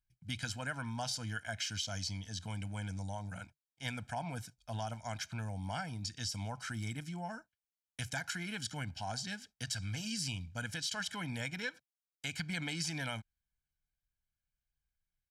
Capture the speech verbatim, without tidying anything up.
because whatever muscle you're exercising is going to win in the long run. And the problem with a lot of entrepreneurial minds is the more creative you are, if that creative is going positive, it's amazing. But if it starts going negative, it could be amazing in a